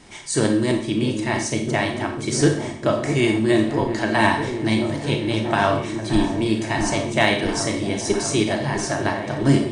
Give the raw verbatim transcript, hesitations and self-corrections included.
ส่วนเมืองที่มีค่าใช้จ่ายต่ำที่สุดก็คือเมืองโพคาลาในประเทศเนปาลที่มีค่าใช้จ่ายโดยเฉลี่ยสิบสี่ดอลลาร์สหรัฐต่อมื้อ